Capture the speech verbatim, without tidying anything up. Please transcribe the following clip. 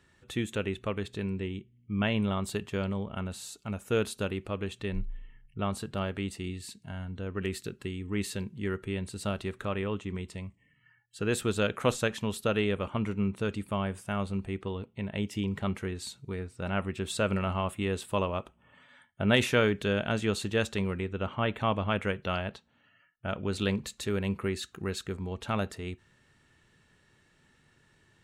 two studies published in the main Lancet journal and a, and a third study published in Lancet Diabetes and uh, released at the recent European Society of Cardiology meeting. So this was a cross-sectional study of one hundred thirty-five thousand people in eighteen countries with an average of seven and a half years follow-up. And they showed, uh, as you're suggesting really, that a high carbohydrate diet uh, was linked to an increased risk of mortality.